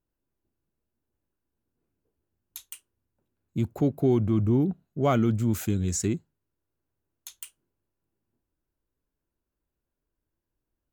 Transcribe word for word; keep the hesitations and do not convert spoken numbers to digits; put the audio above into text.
Ìkòkò òdòdó wà lójú fèrèsé.